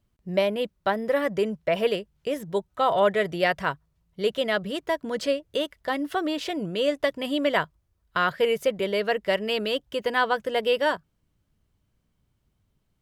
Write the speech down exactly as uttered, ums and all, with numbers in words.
मैंने पंद्रह दिन पहले इस बुक का ऑर्डर दिया था, लेकिन अभी तक मुझे एक कन्फर्मेशन मेल तक नहीं मिला। आख़िर इसे डिलीवर करने में कितना वक्त लगेगा?